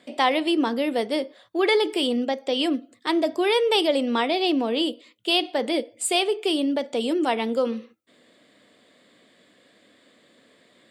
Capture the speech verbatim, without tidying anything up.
தழுவி மகிழ்வது உடலுக்கு இன்பத்தையும் அந்த குழந்தைகளின் மழலை மொழி கேட்பது செவிக்கு இன்பத்தையும் வழங்கும்.